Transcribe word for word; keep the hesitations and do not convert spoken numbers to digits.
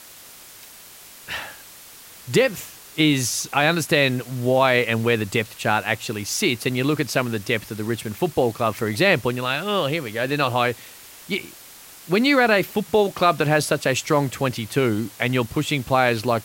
Depth is, I understand why and where the depth chart actually sits, and you look at some of the depth of the Richmond Football Club, for example, and you're like, oh, here we go, they're not high. You, when you're at a football club that has such a strong twenty-two and you're pushing players like